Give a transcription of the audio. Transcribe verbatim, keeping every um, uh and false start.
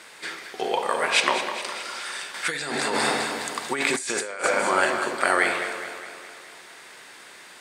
or irrational. For example, we consider my Uncle Barry